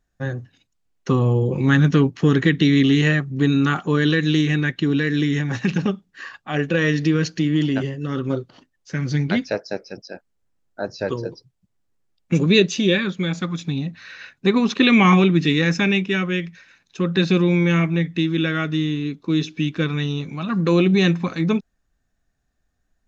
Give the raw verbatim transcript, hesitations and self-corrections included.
तो मैंने तो फोर के टीवी ली है, बिना ओएलईडी ली है ना क्यूलेड ली है मैंने तो अल्ट्रा एच डी बस टीवी ली अच्छा है नॉर्मल, सैमसंग की। अच्छा अच्छा अच्छा अच्छा अच्छा तो अच्छा अच्छा। वो भी अच्छी है, उसमें ऐसा कुछ नहीं है। देखो उसके लिए माहौल भी चाहिए, ऐसा नहीं कि आप एक छोटे से रूम में आपने एक टीवी लगा दी, कोई स्पीकर नहीं, मतलब डोल्बी एकदम।